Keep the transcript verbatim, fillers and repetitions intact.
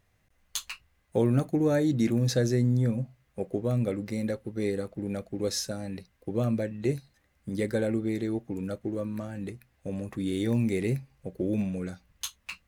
Olunaku lwa Eid lunsaze nnyo okuba nga lugenda kubeera ku lunaku lwa Sunday kuba mbadde njagala lubeerewo ku lunaku lwa Monday omuntu yeeyongere okuwummula.